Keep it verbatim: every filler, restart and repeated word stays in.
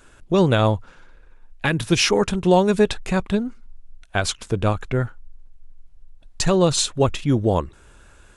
"Well now, and the short and long of it, Captain?" asked the doctor. "Tell us what you want."